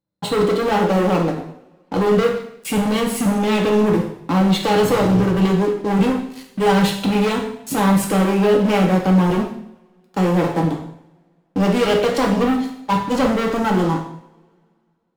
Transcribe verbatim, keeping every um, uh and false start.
എടുത്തിട്ടുള്ള ആൾക്കാർ പറഞ്ഞത്. അതുകൊണ്ട് സിനിമയെ സിനിമയായിട്ടും കൂടി ആവിഷ്കാര സ്വാതന്ത്ര്യത്തിലേക്ക് ഒരു രാഷ്ട്രീയ സാംസ്കാരിക നേതാക്കന്മാരും കൈകടത്തണ്ട. നിങ്ങൾക്ക് ഇരട്ട ചമ്പും പത്ത് ചമ്പൊക്കെ നല്ലതാണ്.